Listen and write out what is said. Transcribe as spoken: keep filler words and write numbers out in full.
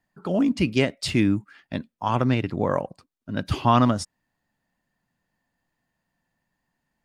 We're going to get to an automated world, an autonomous